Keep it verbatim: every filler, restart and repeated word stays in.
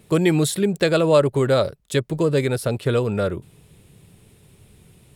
కొన్ని ముస్లిం తెగలవారు కూడా చెప్పుకోదగిన సంఖ్యలో ఉన్నారు.